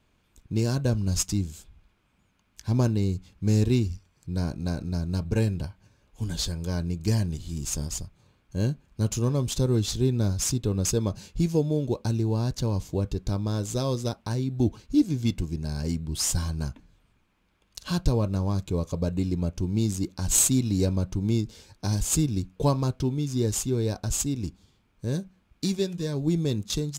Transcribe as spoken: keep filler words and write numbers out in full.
ni Adam na Steve, ama ni Mary na na na, na Brenda. Unashangaa ni gani hii sasa? Eh? Na tunaona mstari wa ishirini na sita unasema, hivyo Mungu aliwaacha wafuate tamaa zao za aibu. Hivi vitu vina aibu sana. Hata wanawake wakabadili matumizi asili ya matumizi asili kwa matumizi yasiyo ya asili. Eh? Even their women change